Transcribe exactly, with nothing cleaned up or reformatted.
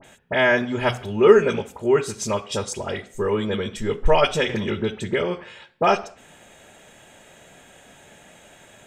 And you have to learn them, of course. It's not just like throwing them into your project and you're good to go. But